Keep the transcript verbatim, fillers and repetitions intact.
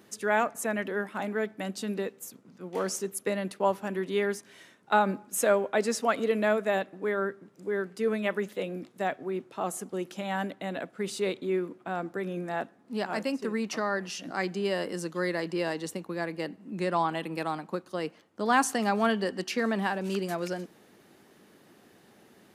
Drought, Senator Heinrich mentioned it's the worst it's been in twelve hundred years. Um, so I just want you to know that we're we're doing everything that we possibly can, and appreciate you um, bringing that. Yeah, uh, I think the recharge idea is a great idea. I just think we got to get get on it and get on it quickly. The last thing I wanted to, the chairman had a meeting. I was in.